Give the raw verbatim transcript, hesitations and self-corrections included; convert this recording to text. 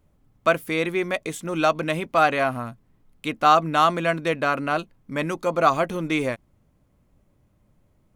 ਪਰ ਫਿਰ ਵੀ ਮੈਂ ਇਸਨੂੰ ਲੱਭ ਨਹੀਂ ਪਾ ਰਿਹਾ ਹਾਂ। ਕਿਤਾਬ ਨਾ ਮਿਲਣ ਦੇ ਡਰ ਨਾਲ ਮੈਨੂੰ ਘਬਰਾਹਟ ਹੁੰਦੀ ਹੈ।